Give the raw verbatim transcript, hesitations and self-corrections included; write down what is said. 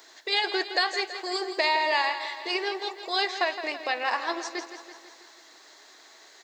मेरा कुत्ता से खून बह रहा है लेकिन हमको कोई फर्क नहीं पड़ रहा। हम उस पर